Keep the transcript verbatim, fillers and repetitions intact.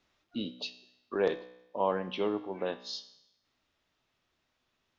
Eat, bread, or endurable less.